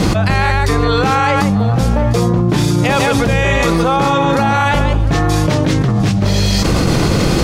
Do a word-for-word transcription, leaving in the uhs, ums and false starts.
acting like everything was alright.